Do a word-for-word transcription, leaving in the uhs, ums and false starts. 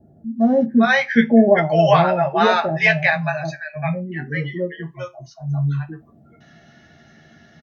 ไม่ไม่คือกูอ่ะกูอ่ะแบบว่าเรียกแกร็บมาแล้วใช่ไหมแล้วแบบแกร็บไม่ยกเลิกกูสองสามพัน